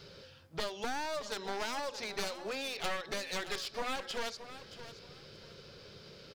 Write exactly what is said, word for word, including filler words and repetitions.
The laws and morality that we are that are described to us